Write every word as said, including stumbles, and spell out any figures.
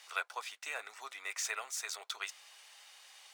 profiter à nouveau d'une excellente saison touristique.